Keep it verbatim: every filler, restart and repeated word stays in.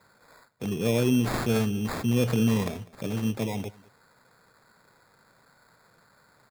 ال إيه آي مش مش مية في المية يعني، فلازم طبعا